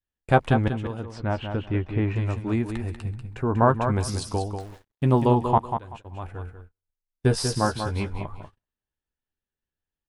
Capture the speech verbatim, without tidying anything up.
Captain Mitchell had snatched at the occasion of leave-taking to remark to Missus Gold, in a low confidential mutter, "This marks an epoch."